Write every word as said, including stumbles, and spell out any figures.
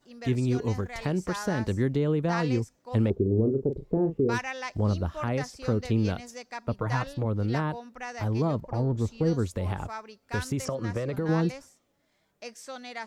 giving you over ten percent of your daily value and making wonderful pistachios one of the highest protein nuts. But perhaps more than that, I love all of the flavors they have. Their sea salt and vinegar ones,